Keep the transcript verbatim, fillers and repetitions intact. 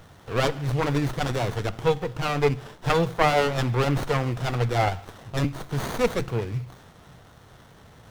right? He's one of these kind of guys, like a pulpit-pounding, hellfire and brimstone kind of a guy. And specifically,